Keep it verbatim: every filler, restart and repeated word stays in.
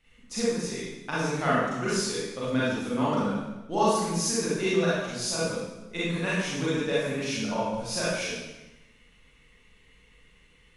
Activity, as a characteristic of mental phenomena, was considered in Lecture seven in connection with the definition of perception.